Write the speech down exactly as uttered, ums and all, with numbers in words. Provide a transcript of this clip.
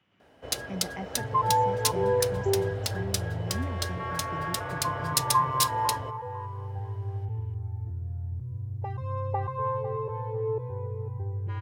and the effort to process them comes at a time when many of them are believed to be in decline.